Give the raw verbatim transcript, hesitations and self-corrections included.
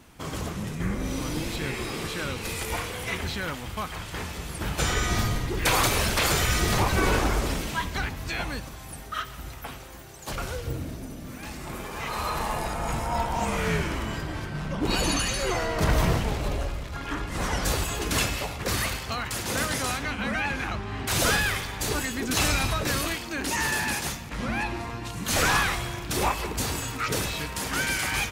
Get the shit out of him. Get the shit out of him. Fuck. God damn it! Alright, there we go. I got, I got it now. Fucking piece of shit. I thought they were weakness. Shit.